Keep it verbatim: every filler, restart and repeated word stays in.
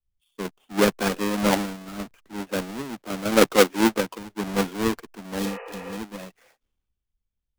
ce qui apparaît énormément toutes les années. Et pendant la COVID, à cause des mesures que tout le monde prenait, ben,